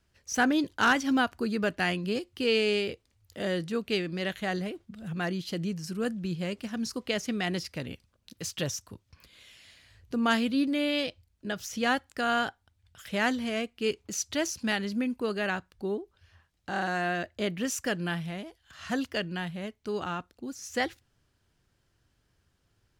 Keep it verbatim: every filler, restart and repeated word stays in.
سامعین، آج ہم آپ کو یہ بتائیں گے کہ جو کہ میرا خیال ہے ہماری شدید ضرورت بھی ہے کہ ہم اس کو کیسے مینج کریں اسٹریس کو۔ تو ماہرین نفسیات کا خیال ہے کہ اسٹریس مینجمنٹ کو اگر آپ کو ایڈریس کرنا ہے، حل کرنا ہے، تو آپ کو سیلف